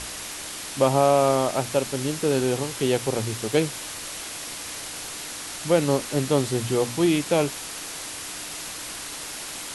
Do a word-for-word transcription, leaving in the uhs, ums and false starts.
Vas a, a estar pendiente del error que ya corregiste, ¿ok? Bueno, entonces yo fui y tal.